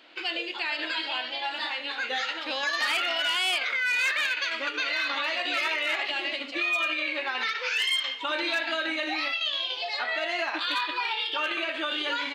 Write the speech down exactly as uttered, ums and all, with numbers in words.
बनेगी टाइम में भागने वाला फाइनल हो जाएगा ना। छोड़ भाई रो रहा है जब मैंने मार दिया है जाने क्यों हो रही है गाली। सॉरी यार सॉरी जल्दी अब करेगा। सॉरी यार सॉरी जल्दी।